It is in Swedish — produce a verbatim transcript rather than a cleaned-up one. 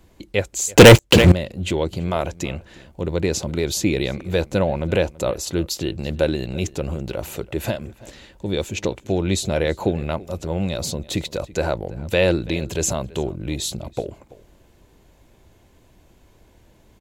ett streck med Joaquin Martin, och det var det som blev serien Veteraner berättar slutstriden i Berlin nittonhundrafyrtiofem. Och vi har förstått på lyssnarreaktionerna att det var många som tyckte att det här var väldigt intressant att lyssna på.